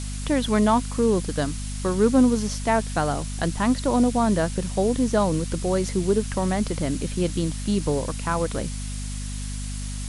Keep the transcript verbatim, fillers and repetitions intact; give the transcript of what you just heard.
Hunters were not cruel to them, for Reuben was a stout fellow, and thanks to Onawandah could hold his own with the boys who would have tormented him if he had been feeble or cowardly.